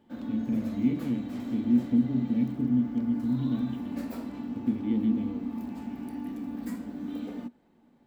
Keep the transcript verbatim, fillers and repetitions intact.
Trazer teorias tão complexas de uma forma tão didática. A teoria ali da